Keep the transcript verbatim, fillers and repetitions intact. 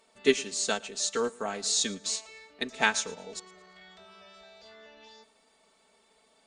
dishes such as stir-fries, soups, and casseroles.